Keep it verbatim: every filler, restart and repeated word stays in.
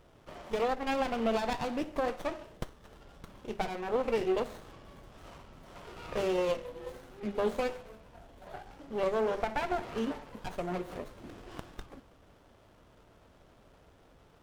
Yo le voy a poner la mermelada al bizcocho y para no aburrirlos, eh, entonces luego lo tapamos y hacemos el fresco.